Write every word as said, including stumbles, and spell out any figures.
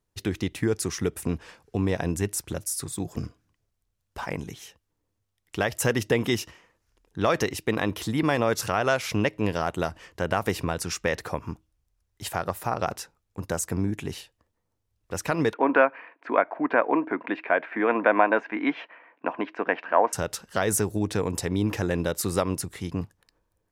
durch die Tür zu schlüpfen, um mir einen Sitzplatz zu suchen. Peinlich. Gleichzeitig denke ich, Leute, ich bin ein klimaneutraler Schneckenradler, da darf ich mal zu spät kommen. Ich fahre Fahrrad und das gemütlich. Das kann mitunter zu akuter Unpünktlichkeit führen, wenn man es wie ich noch nicht so recht raus hat, Reiseroute und Terminkalender zusammenzukriegen.